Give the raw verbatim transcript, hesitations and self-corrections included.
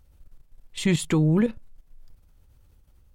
systole